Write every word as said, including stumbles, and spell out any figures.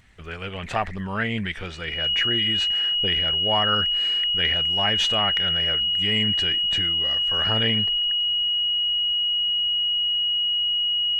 They lived on top of the moraine because they had trees, they had water, they had livestock, and they had game to, to uh, for hunting.